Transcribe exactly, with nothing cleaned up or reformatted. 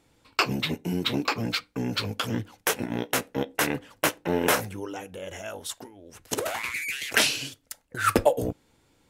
You like that house groove? Oh.